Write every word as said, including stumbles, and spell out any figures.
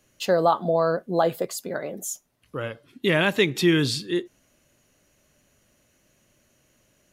share a lot more life experience. Right. Yeah. And I think too is it,